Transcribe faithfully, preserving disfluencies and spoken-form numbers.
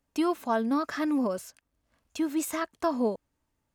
त्यो फल नखानुहोस्। त्यो विषाक्त हो।